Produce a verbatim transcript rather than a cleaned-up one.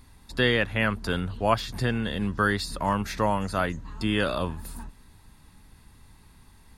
Stay at Hampton, Washington embraced Armstrong's idea of